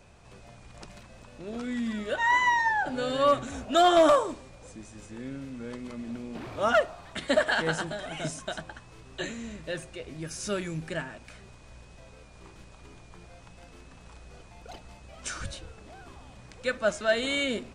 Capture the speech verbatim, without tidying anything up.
Uy, ¡ah! ¡No! ¡No! Sí, sí, sí, venga, mi noob. ¡Ay! Jesucristo. Es que yo soy un crack. ¿Qué pasó ahí?